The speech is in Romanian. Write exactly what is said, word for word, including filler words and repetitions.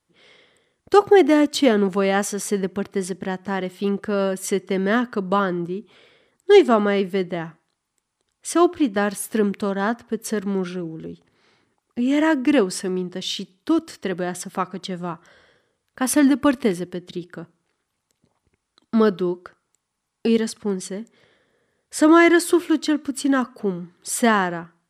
Tocmai de aceea nu voia să se depărteze prea tare, fiindcă se temea că Bandi nu-i va mai vedea. Se opri dar strâmtorat pe țărmul râului. Îi era greu să mintă și tot trebuia să facă ceva ca să-l depărteze pe Trică. Mă duc, îi răspunse, să mai răsuflu cel puțin acum, seara,